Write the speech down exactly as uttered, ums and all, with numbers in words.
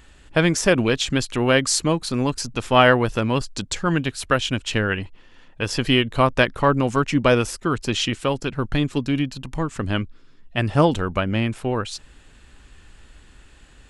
Having said which, Mister Wegg smokes and looks at the fire with a most determined expression of charity, as if he had caught that cardinal virtue by the skirts as she felt it her painful duty to depart from him, and held her by main force.